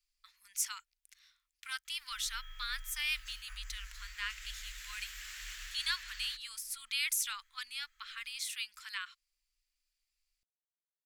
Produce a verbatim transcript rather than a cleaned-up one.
हुन्छ। प्रति वर्ष पाँच सय मिलिमिटर भन्दा केही बढी, किनभने यो सुडेट्स र अन्य पहाडी श्रृङ्खला